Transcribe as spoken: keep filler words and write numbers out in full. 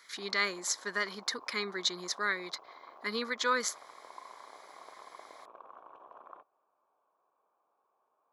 few days, for that he took Cambridge in his road, and he rejoiced